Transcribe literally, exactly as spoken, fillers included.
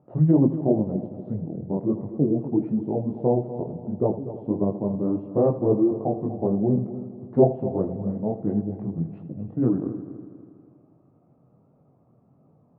Three of its colonies the single, but at the fourth, which is on the south side, they double, so that when there is bad weather accompanied by wind, the drops of rain may not be able to reach the interior.